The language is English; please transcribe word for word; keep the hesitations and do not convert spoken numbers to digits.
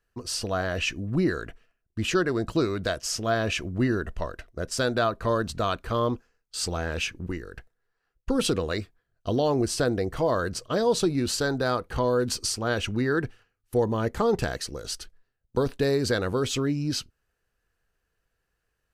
slash weird. Be sure to include that slash weird part. That's sendoutcards.com slash weird. Personally, along with sending cards, I also use sendoutcards slash weird for my contacts list. Birthdays, anniversaries,